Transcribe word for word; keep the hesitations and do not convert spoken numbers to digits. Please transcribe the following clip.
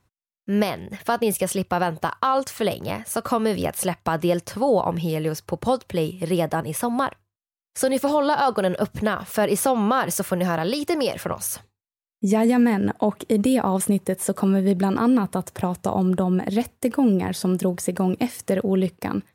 Men för att ni ska slippa vänta allt för länge så kommer vi att släppa del två om Helios på Podplay redan i sommar. Så ni får hålla ögonen öppna, för i sommar så får ni höra lite mer från oss. Jajamän, och i det avsnittet så kommer vi bland annat att prata om de rättegångar som drogs igång efter olyckan